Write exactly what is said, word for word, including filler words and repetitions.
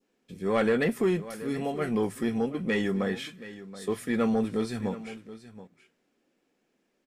Viu? Olha, eu nem fui, fui o irmão mais novo, fui irmão do meio, mas sofri na mão dos meus irmãos.